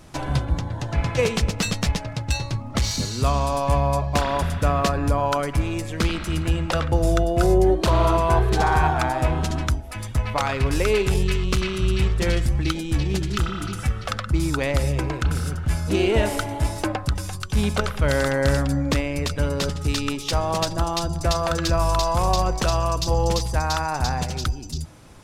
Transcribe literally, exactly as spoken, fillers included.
Hey. The law of the Lord is written in the book of life. Violators, please beware. Yes, keep a firm meditation on the Lord the Most High.